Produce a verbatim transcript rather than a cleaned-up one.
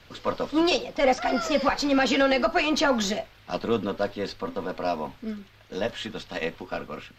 u sportowców. Nie, nie, Tereska nic nie płaci, nie ma zielonego pojęcia o grze. A trudno, takie jest sportowe prawo. Hmm. Lepszy dostaje puchar, gorszy.